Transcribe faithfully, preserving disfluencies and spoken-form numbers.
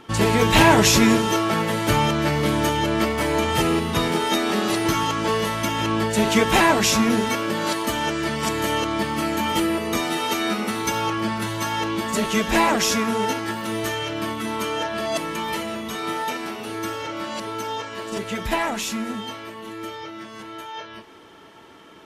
Take a parachute. Take your parachute. Take your parachute. Take your parachute.